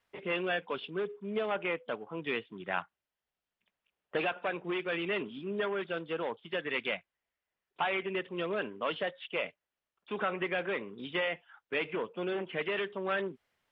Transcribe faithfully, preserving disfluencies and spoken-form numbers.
대응할 것임을 분명하게 했다고 강조했습니다. 백악관 고위관리는 익명을 전제로 기자들에게 바이든 대통령은 러시아 측에 두 강대각은 이제 외교 또는 제재를 통한